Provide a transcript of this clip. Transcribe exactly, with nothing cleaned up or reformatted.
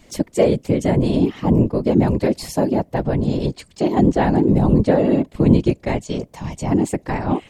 축제 이틀 전이 한국의 명절 추석이었다 보니 축제 현장은 명절 분위기까지 더하지 않았을까요?